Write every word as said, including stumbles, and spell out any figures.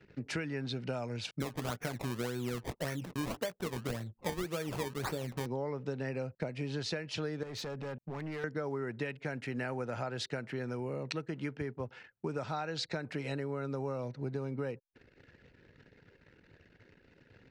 trillions of dollars, making our country very rich and respected again. Everybody said the same thing. All of the NATO countries, essentially, they said that one year ago we were a dead country. Now we're the hottest country in the world. Look at you people. We're the hottest country anywhere in the world. We're doing great.